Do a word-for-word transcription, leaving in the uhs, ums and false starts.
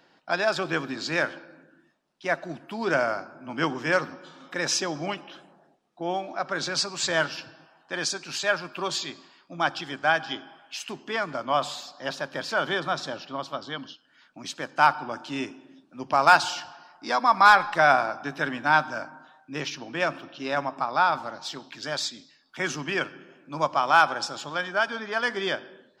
Aliás, eu devo dizer que a cultura no meu governo cresceu muito com a presença do Sérgio. Interessante, o Sérgio trouxe uma atividade estupenda. Nós, esta é a terceira vez, né, Sérgio, que nós fazemos um espetáculo aqui no Palácio, e há uma marca determinada neste momento, que é uma palavra, se eu quisesse resumir numa palavra essa solenidade, eu diria alegria.